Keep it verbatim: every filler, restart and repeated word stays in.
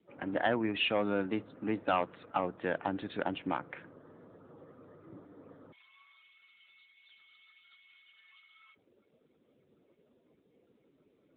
and I will show the results of the AnTuTu benchmark.